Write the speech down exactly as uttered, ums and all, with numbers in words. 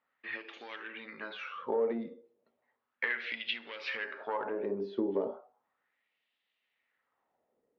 headquartered in Nasroli. Air Fiji was headquartered in Suva.